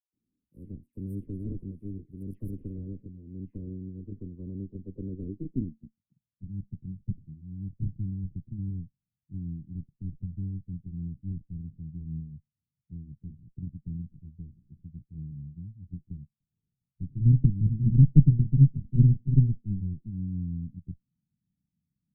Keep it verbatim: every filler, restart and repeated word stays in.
como dice yo, como te digo, primero está reservado normalmente a un negocio que nos van a muy completo los derechos y no personas que tienen exportación con tecnología está resolviendo principalmente esos problemas, ¿no? Así que excelente, me gusta compartir esta historia y